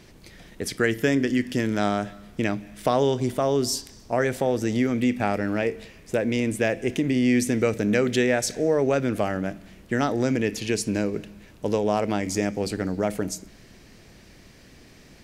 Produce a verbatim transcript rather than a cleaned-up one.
It's a great thing that you can, uh, you know, follow, he follows, Aria follows the U M D pattern, right? So that means that it can be used in both a Node.js or a web environment. You're not limited to just Node, although a lot of my examples are going to reference